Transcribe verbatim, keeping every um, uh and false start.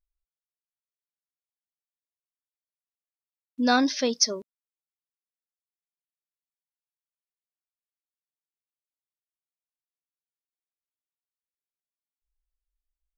Non-fatal.